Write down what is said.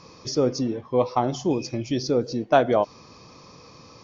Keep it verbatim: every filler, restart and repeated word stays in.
设计和函数程序设计代表